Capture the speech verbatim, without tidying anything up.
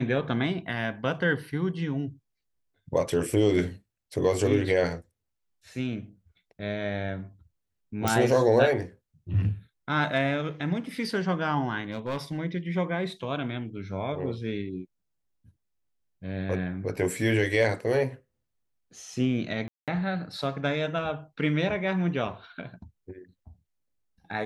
entendeu também? É Battlefield um. Battlefield. Você gosta de jogo de Isso, guerra. sim. É, Você não joga mas online? ah, é, é muito difícil eu jogar online. Eu gosto muito de jogar a história mesmo dos jogos Hum. e Ba- Battlefield é guerra também? sim, é guerra, só que daí é da Primeira Guerra Mundial. Hum. Aí